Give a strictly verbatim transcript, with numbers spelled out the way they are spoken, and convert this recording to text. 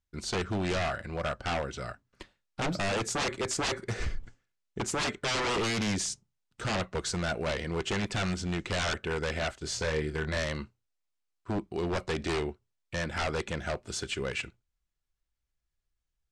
and say who we are and what our powers are. Uh, it's like it's like it's like early eighties comic books in that way, in which anytime there's a new character, they have to say their name, who, what they do, and how they can help the situation.